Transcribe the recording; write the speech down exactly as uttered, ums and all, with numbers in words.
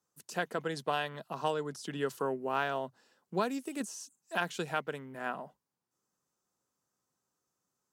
tech companies buying a Hollywood studio for a while. Why do you think it's actually happening now?